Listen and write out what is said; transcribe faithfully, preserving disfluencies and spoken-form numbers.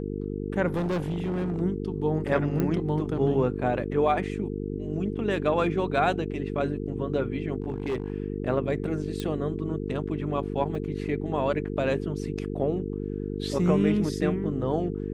Cara, WandaVision é muito bom, cara. É muito, muito bom boa, também. Cara. Eu acho muito legal a jogada que eles fazem com WandaVision, porque ela vai transicionando no tempo de uma forma que chega uma hora que parece um sitcom, só que ao mesmo sim. tempo não.